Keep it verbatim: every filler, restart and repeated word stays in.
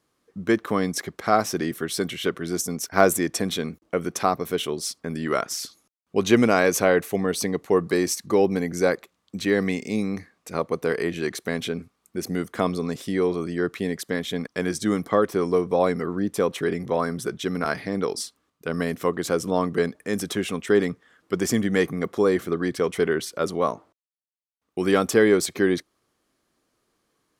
Bitcoin's capacity for censorship resistance has the attention of the top officials in the U S. Well, Gemini has hired former Singapore-based Goldman exec Jeremy Ng to help with their Asia expansion. This move comes on the heels of the European expansion and is due in part to the low volume of retail trading volumes that Gemini handles. Their main focus has long been institutional trading, but they seem to be making a play for the retail traders as well. Well, the Ontario Securities